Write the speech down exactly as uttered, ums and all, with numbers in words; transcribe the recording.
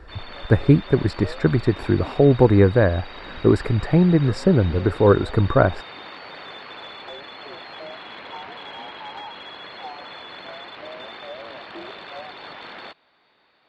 The heat that was distributed through the whole body of air that was contained in the cylinder before it was compressed.